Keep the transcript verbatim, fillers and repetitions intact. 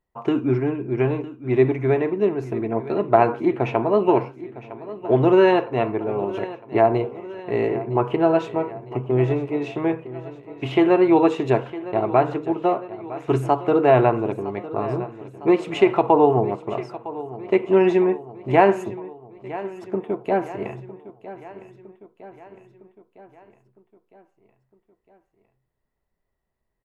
yaptığı ürünün ürüne birebir güvenebilir misin bir noktada? Belki ilk aşamada zor. Onları da denetleyen birileri olacak. Yani e, makinalaşmak, teknolojinin gelişimi bir şeylere yol açacak. Yani bence burada fırsatları değerlendirebilmek lazım. Ve hiçbir şey kapalı olmamak lazım. Teknoloji mi? Gelsin. Sıkıntı yok, gelsin yani.